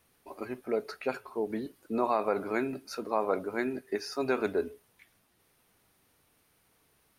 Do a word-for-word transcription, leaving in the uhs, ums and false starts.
Rippoldt Kirkeby, Norra Vallgrund, Södra Vallgrund et Söderudden.